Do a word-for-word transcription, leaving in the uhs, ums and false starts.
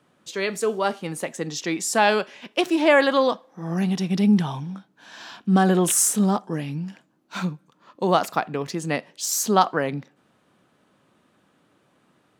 I'm still working in the sex industry. So if you hear a little ring-a-ding-a-ding-dong, my little slut ring. Oh, that's quite naughty, isn't it? Slut ring.